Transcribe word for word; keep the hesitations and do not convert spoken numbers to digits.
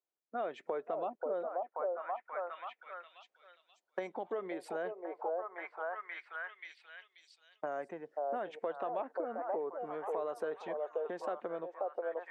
Não, a gente pode estar marcando. A gente pode estar marcando. Tem compromisso, né? Tem compromisso, né? Ah, entendi. Não, a gente pode estar marcando, pô. Tu me fala certinho. Quem sabe também não